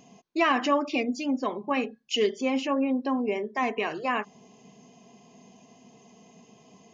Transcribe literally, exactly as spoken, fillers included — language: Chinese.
亚洲田径总会只接受运动员代表亚